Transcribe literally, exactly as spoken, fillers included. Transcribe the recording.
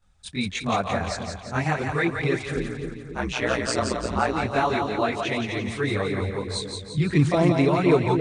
Speech Podcast. I have a great gift for you. I'm sharing some of the highly valuable, life-changing free audiobooks. You can find the audiobook